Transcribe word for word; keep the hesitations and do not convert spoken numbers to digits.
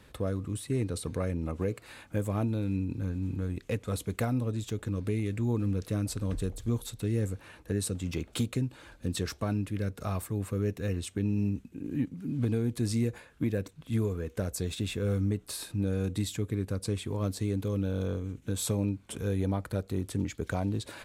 Tuaudusien, dass der Brian Greg wir waren etwas bekannter die Be du um der Tanzen und jetzt wird zu der das ist der D J Kicken wenn sehr spannend wie das Aflo wird ich bin benöte sie wie das Jo wird tatsächlich äh, mit eine Disc die tatsächlich auch sehen eine Sound äh, gemacht hat die ziemlich bekannt ist